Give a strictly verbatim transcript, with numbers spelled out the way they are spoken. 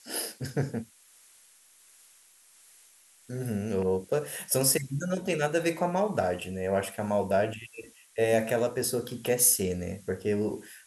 Uhum, opa. Sonserina não tem nada a ver com a maldade, né? Eu acho que a maldade é aquela pessoa que quer ser, né? Porque o,